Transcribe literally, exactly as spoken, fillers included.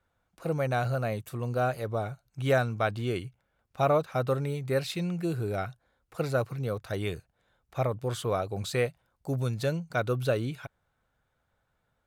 फोरमायना होनाय थुलुंगा एबा गियान बादियै भारत हादरनि देरसिन गोहोआ फोरजाफोरनियाव थायो भारतवर्षआ गंसे गुबुनजों गादबजायि हादर।